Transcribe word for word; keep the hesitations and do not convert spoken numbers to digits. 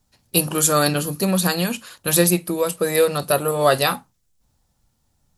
Incluso en los últimos años, no sé si tú has podido notarlo allá.